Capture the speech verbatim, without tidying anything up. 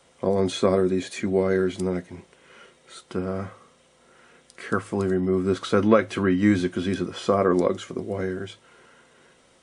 I'll unsolder these two wires and then I can just uh, carefully remove this, because I'd like to reuse it because these are the solder lugs for the wires.